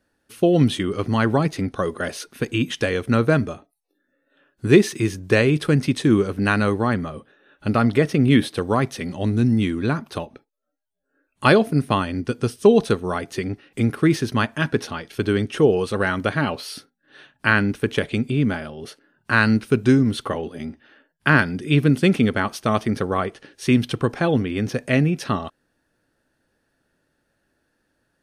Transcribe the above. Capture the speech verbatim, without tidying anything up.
informs you of my writing progress for each day of November. This is day twenty-two of NaNoWriMo, and I'm getting used to writing on the new laptop. I often find that the thought of writing increases my appetite for doing chores around the house, and for checking emails, and for doom scrolling, and even thinking about starting to write seems to propel me into any task